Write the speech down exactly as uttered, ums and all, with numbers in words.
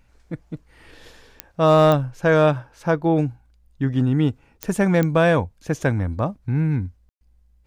아, 사, 사공육이 님이 새싹 멤버요. 새싹 멤버. 음.